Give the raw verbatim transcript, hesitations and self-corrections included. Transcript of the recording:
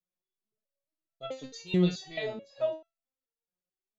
But Fatima's hands held